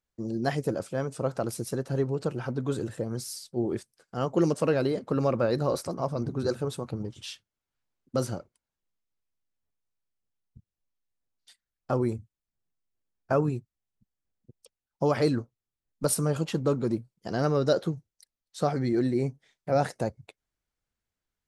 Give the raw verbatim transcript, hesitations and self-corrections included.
من ناحيه الافلام اتفرجت على سلسله هاري بوتر لحد الجزء الخامس ووقفت. انا كل ما اتفرج عليه، كل مره بعيدها اصلا اقف عند الجزء الخامس وما اكملش، بزهق قوي قوي. هو حلو بس ما ياخدش الضجه دي. يعني انا لما بداته صاحبي بيقول لي ايه، يا بختك